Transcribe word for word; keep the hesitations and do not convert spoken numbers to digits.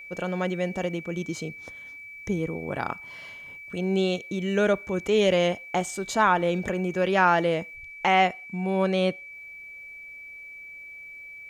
potranno mai diventare dei politici per ora. Quindi il loro potere è sociale, è imprenditoriale, è monetario.